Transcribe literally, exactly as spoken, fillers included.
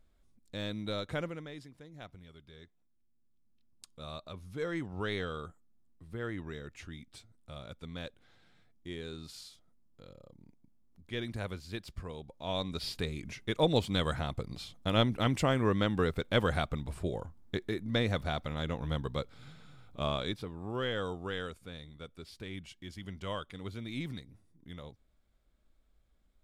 And uh, kind of an amazing thing happened the other day. Uh, a very rare, very rare treat uh, at the Met is um, getting to have a Zitz probe on the stage. It almost never happens, and I'm I'm trying to remember if it ever happened before. It, it may have happened, I don't remember, but uh, it's a rare, rare thing that the stage is even dark, and it was in the evening, you know.